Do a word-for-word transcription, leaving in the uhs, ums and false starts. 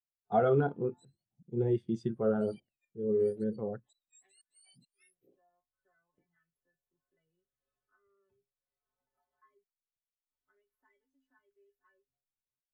Ahora una, un- una difícil para devolverme el favor.